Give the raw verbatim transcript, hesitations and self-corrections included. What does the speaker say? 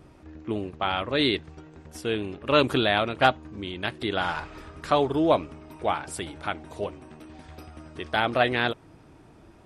กรุงปารีสซึ่งเริ่มขึ้นแล้วนะครับมีนักกีฬาเข้าร่วมกว่า สี่พัน คนติดตามรายงาน